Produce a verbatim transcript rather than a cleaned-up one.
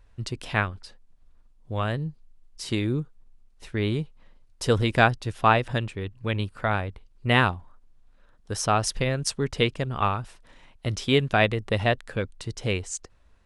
and to count. One, two, three, till he got to five hundred, when he cried, "Now!" The saucepans were taken off, and he invited the head cook to taste.